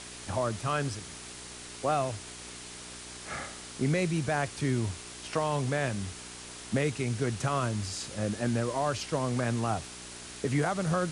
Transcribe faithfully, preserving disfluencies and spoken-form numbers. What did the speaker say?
hard times and, well, we may be back to strong men making good times, and, and there are strong men left. If you haven't heard